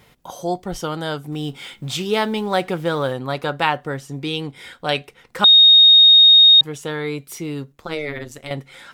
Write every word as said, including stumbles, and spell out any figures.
whole persona of me GMing like a villain, like a bad person, being like adversary to players, and